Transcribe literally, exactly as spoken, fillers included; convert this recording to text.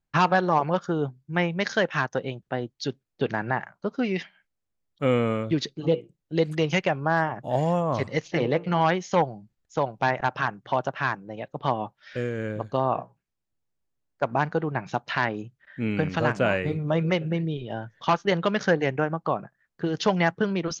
ภาพแวดล้อมก็คือไม่ไม่เคยพาตัวเองไปจุดจุดนั้นน่ะก็คืออยู่เออเรียนเรียนเรียนแค่แกมมาอ๋อเขียนเอเซเล็กน้อยส่งส่งไปอ่ะผ่านพอจะผ่านอะไรเงี้ยก็พอเออแล้วก็กลับบ้านก็ดูหนังซับไทยอืมเพื่อนฝเข้าใจรั่งอ่ะไม่ไม่ไม่ไม่ไม่มีเอ่อคอร์สเรียนก็ไม่เคยเรียนด้วยเมื่อก่อนอ่ะคือช่วงเนี้ยเพิ่งมีรู้